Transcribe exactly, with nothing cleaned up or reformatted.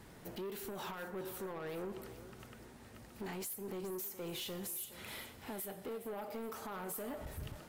The beautiful hardwood flooring, nice and big and spacious. Has a big walk-in closet